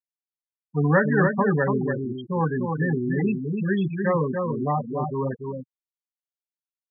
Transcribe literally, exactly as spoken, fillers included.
When regular programming was stored in G, each three shows were not resurrected.